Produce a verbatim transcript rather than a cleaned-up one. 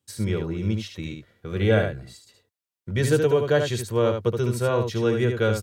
смелые мечты в реальность. Без этого качества потенциал человека